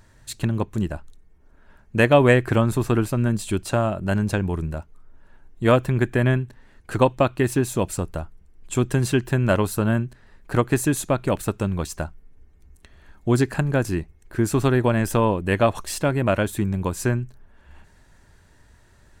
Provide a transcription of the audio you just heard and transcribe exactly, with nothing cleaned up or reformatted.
시키는 것뿐이다. 내가 왜 그런 소설을 썼는지조차 나는 잘 모른다. 여하튼 그때는 그것밖에 쓸 수 없었다. 좋든 싫든 나로서는 그렇게 쓸 수밖에 없었던 것이다. 오직 한 가지, 그 소설에 관해서 내가 확실하게 말할 수 있는 것은